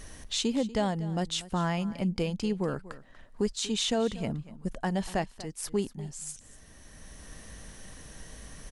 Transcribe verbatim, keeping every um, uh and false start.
She had done much fine and dainty work, which she showed him with unaffected sweetness.